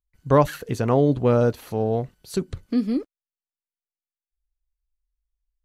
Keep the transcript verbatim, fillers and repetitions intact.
Broth is an old word for soup. Mm-hmm.